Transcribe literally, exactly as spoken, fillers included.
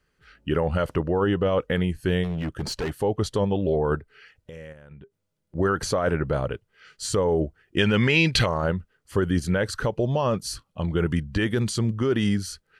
You don't have to worry about anything. You can stay focused on the Lord, and we're excited about it. So in the meantime, for these next couple months, I'm going to be digging some goodies